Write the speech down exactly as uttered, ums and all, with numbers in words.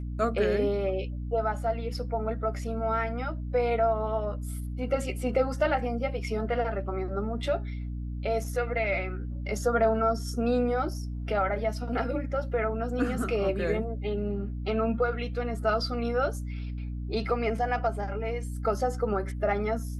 Okey. eh, que va a salir, supongo, el próximo año, pero si te si si te gusta la ciencia ficción, te la recomiendo mucho. Es sobre es sobre unos niños que ahora ya son adultos, pero unos niños que Okey. viven en en un pueblito en Estados Unidos y comienzan a pasarles cosas como extrañas